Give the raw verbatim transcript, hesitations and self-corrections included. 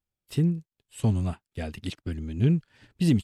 sonuna geldik ilk bölümünün. Bizim